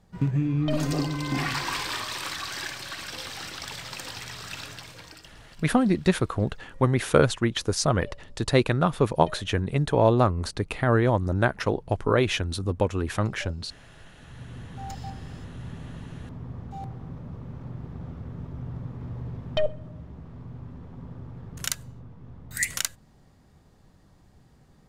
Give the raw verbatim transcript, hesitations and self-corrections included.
We find it difficult when we first reach the summit to take enough of oxygen into our lungs to carry on the natural operations of the bodily functions.